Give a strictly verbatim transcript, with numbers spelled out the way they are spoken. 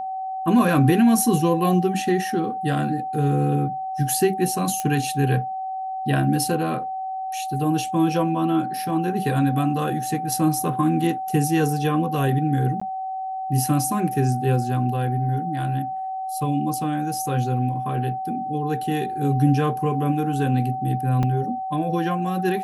Ama yani benim asıl zorlandığım şey şu, yani e, yüksek lisans süreçleri. Yani mesela işte danışman hocam bana şu an dedi ki hani ben daha yüksek lisansta hangi tezi yazacağımı dahi bilmiyorum. Lisansta hangi tezi yazacağımı dahi bilmiyorum. Yani savunma sanayide stajlarımı hallettim. Oradaki e, güncel problemler üzerine gitmeyi planlıyorum. Ama hocam bana direkt